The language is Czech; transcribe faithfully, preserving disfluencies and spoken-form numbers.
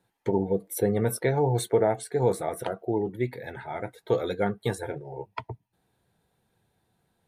Průvodce německého hospodářského zázraku Ludwig Erhard to elegantně shrnul.